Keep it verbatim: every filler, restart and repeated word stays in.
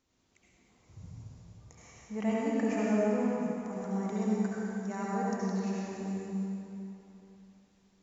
Вероника Журавлева, Пономаренко, я об этом не жалею.